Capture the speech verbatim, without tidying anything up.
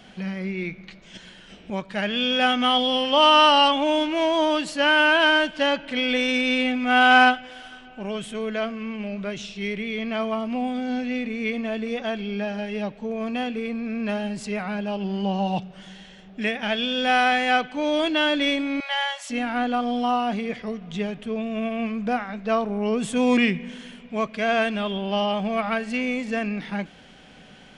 عليك. وكلم الله موسى تكليما رسلا مبشرين ومنذرين لئلا يكون للناس على الله لئلا يكون للناس على الله حجة بعد الرسل وكان الله عزيزا حكيما.